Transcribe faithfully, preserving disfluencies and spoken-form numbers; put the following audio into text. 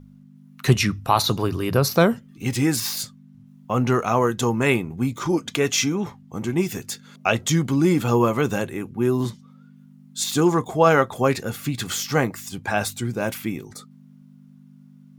Could you possibly lead us there? It is under our domain. We could get you underneath it. I do believe, however, that it will still require quite a feat of strength to pass through that field.